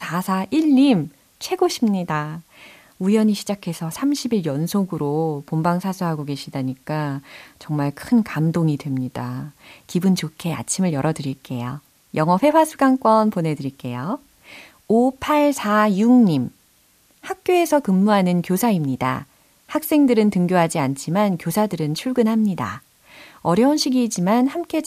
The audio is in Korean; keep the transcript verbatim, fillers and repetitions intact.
사사일 님 최고십니다. 우연히 시작해서 삼십 일 연속으로 본방사수하고 계시다니까 정말 큰 감동이 됩니다. 기분 좋게 아침을 열어드릴게요. 영어 회화 수강권 보내드릴게요. 오팔사육 님 학교에서 근무하는 교사입니다. 학생들은 등교하지 않지만 교사들은 출근합니다. 어려운 시기이지만 함께